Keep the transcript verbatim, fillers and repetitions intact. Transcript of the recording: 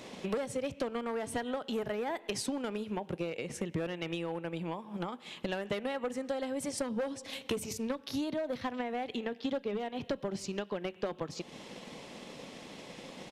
voy a hacer esto, no, no voy a hacerlo, y en realidad es uno mismo, porque es el peor enemigo uno mismo, ¿no? El noventa y nueve por ciento de las veces sos vos que decís, no quiero dejarme ver y no quiero que vean esto por si no conecto o por si...